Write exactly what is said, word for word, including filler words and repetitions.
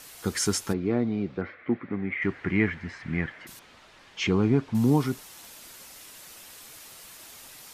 как состоянии, доступном еще прежде смерти. Человек может